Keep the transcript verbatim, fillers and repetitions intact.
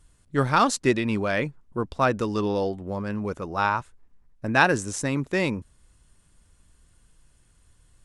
"Your house did anyway," replied the little old woman with a laugh, "and that is the same thing."